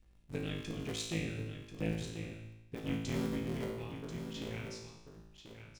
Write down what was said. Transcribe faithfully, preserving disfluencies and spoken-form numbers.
then I'm to understand, I'm to understand that you do renew your mind, she has. She has.